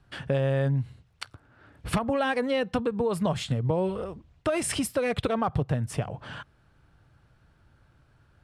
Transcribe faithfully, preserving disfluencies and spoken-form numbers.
Fabularnie to by było znośnie, bo to jest historia, która ma potencjał.